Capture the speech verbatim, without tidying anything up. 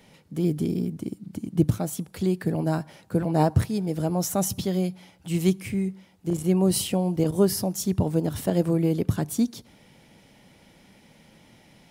des, des, des, des principes clés que l'on a, que l'on a appris, mais vraiment s'inspirer du vécu, des émotions, des ressentis pour venir faire évoluer les pratiques.